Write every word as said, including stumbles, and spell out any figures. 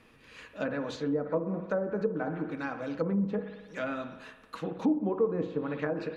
અને ઓસ્ટ્રેલિયા પગ મૂકતા હોય તો જેમ લાગ્યું કે ના વેલકમિંગ છે, ખૂબ મોટો દેશ છે મને ખ્યાલ છે,